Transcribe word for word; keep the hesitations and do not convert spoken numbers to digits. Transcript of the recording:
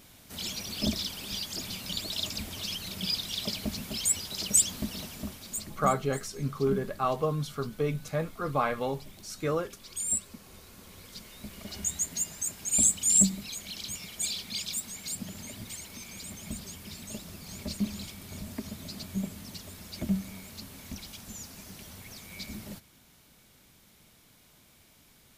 Projects included albums from Big Tent Revival, Skillet,